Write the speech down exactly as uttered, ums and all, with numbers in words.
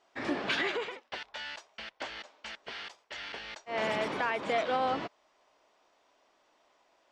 誒大隻咯。